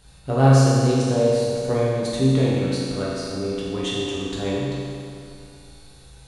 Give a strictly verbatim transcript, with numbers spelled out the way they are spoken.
Alas, in these days the frame is too dangerous a place for me to wish him to retain it.